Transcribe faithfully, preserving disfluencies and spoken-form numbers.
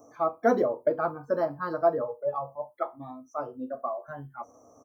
ครับก็เดี๋ยวไปตามนักแสดงให้แล้วก็เดี๋ยวไปเอาพ็อปกลับมาใส่ในกระเป๋าให้ครับ